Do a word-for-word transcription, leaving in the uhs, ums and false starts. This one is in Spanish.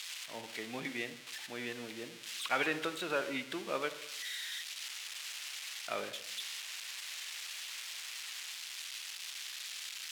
Ok, muy bien, muy bien, muy bien. A ver, entonces, ¿y tú? A ver. A ver.